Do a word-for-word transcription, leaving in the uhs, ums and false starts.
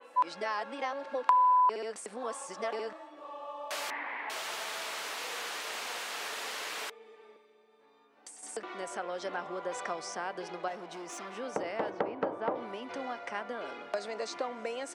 Nessa loja na Rua das Calçadas, no bairro de São José, as vendas aumentam a cada ano. As vendas estão bem